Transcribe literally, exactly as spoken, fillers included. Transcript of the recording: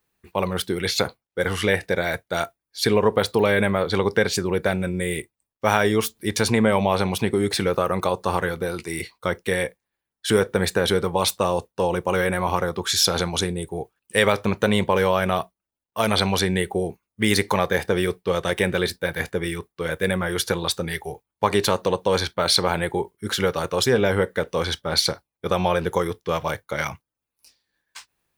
valmennustyylissä versus Lehterä, että silloin rupesi tulee enemmän, silloin kun Tertsi tuli tänne, niin vähän just itse asiassa nimenomaan semmoista niin yksilötaidon kautta harjoiteltiin kaikkea syöttämistä ja syötön vastaanottoa oli paljon enemmän harjoituksissa ja semmoisia niin kuin, ei välttämättä niin paljon aina, aina semmoisia niin kuin viisikkona tehtäviä juttuja tai kentällisittäin tehtäviä juttuja, että enemmän just sellaista niin kuin, pakit saattoi olla toisessa päässä vähän niin kuin yksilötaitoa siellä ja hyökkää toisessa päässä jotain maalintekojuttuja vaikka ja